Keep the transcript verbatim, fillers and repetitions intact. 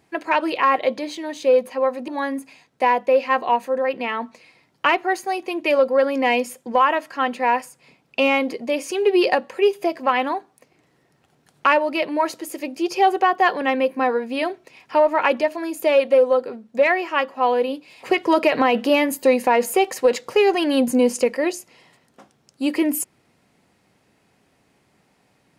I'm going to probably add additional shades, however the ones that they have offered right now. I personally think they look really nice, a lot of contrast, and they seem to be a pretty thick vinyl. I will get more specific details about that when I make my review. However, I definitely say they look very high quality. Quick look at my Gans three five six, which clearly needs new stickers. You can see